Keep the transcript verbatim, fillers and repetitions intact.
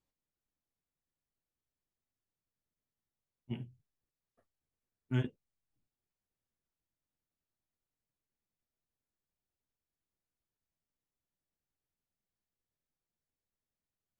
Mm. Ouais.